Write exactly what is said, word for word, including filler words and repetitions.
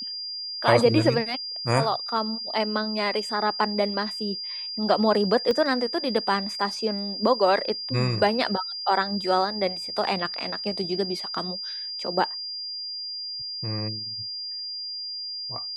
Kak, Kalau jadi sebenarnya, sebenarnya hah? kalau kamu emang nyari sarapan dan masih nggak mau ribet, itu nanti tuh di depan stasiun Bogor itu Hmm. banyak banget orang jualan dan di situ enak-enaknya itu juga bisa kamu coba. Hmm. Wah,